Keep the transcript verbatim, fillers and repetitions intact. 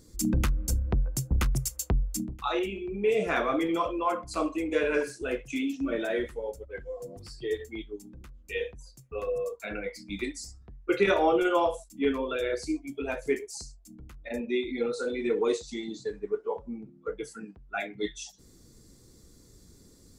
I may have. I mean, not not something that has like changed my life or whatever, or scared me to death, the kind of experience. But yeah, on and off, you know, like I've seen people have fits, and they, you know, suddenly their voice changed and they were talking a different language.